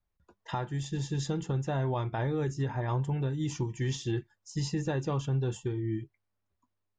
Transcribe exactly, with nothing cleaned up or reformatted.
塔菊石是生存在晚白垩纪海洋中的一属菊石，栖息在较深的水域。